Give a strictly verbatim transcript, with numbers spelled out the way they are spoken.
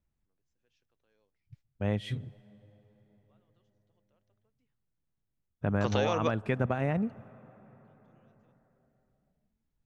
ما بتسافرش كطيار. ماشي. وبعد ما توصل تاخد طيارتك توديها تمام، هو كطيار بقى. عمل كده بقى يعني. ده انطر الوقت بقى.